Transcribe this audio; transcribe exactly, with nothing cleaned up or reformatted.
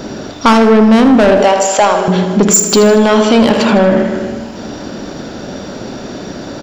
I remember that some, but still nothing of her.